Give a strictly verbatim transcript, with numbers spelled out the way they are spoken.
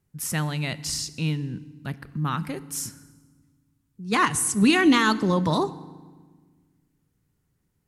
selling it in like markets? Yes, we are now global.